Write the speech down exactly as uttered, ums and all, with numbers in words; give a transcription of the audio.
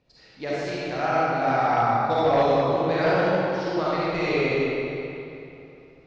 Y así estará la Copa Oro, un verano sumamente